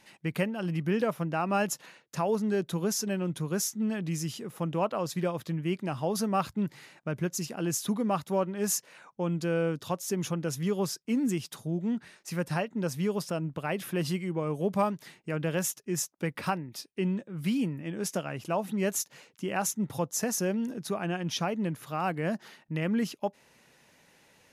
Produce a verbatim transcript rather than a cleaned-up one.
Wir kennen alle die Bilder von damals. Tausende Touristinnen und Touristen, die sich von dort aus wieder auf den Weg nach Hause machten, weil plötzlich alles zugemacht worden ist und äh, trotzdem schon das Virus in sich trugen. Sie verteilten das Virus dann breitflächig über Europa. Ja, und der Rest ist bekannt. In Wien, in Österreich, laufen jetzt die ersten Prozesse zu einer entscheidenden Frage, nämlich ob